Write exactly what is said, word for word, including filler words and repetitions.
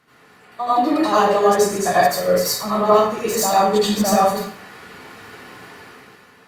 Abdul idolized these experts and undoubtedly established himself